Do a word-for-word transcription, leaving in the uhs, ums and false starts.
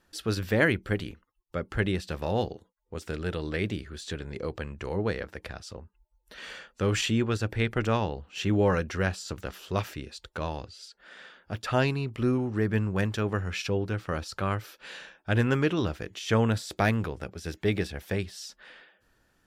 This was very pretty, but prettiest of all was the little lady who stood in the open doorway of the castle. Though she was a paper doll, she wore a dress of the fluffiest gauze. A tiny blue ribbon went over her shoulder for a scarf, and in the middle of it shone a spangle that was as big as her face.